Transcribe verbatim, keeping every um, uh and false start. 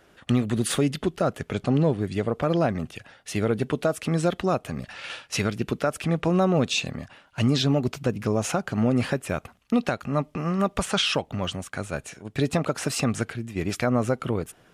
У них будут свои депутаты, притом новые в Европарламенте, с евродепутатскими зарплатами, с евродепутатскими полномочиями. Они же могут отдать голоса, кому они хотят. Ну так, на, на пасашок, можно сказать, перед тем, как совсем закрыть дверь, если она закроется.